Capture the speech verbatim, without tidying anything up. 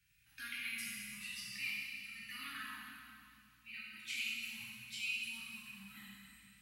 thirty lines in portions. Okay. For the third row, we have to chain four, chain four, go to one.